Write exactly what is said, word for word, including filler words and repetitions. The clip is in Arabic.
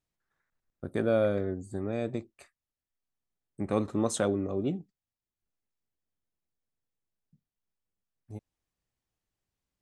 فكده الزمالك. انت قلت المصري او المقاولين.